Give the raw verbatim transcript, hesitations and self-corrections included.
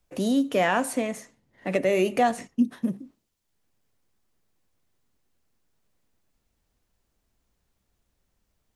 ti, ¿qué haces? ¿A qué te dedicas?